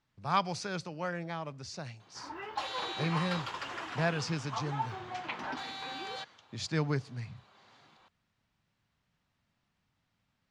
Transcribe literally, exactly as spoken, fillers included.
The Bible says the wearing out of the saints. Amen. That is his agenda. You're still with me?